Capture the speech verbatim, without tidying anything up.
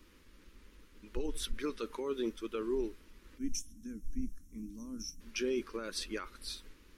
Boats built according to the rule reached their peak in large J-class yachts.